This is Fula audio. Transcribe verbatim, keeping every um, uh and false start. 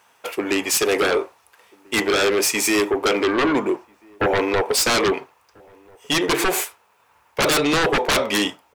to leydi Sénégal Ibrahima Cissé ko gando lolluɗo o honno ko Saloum yimɓe fof paɗatno ko Pape Gueye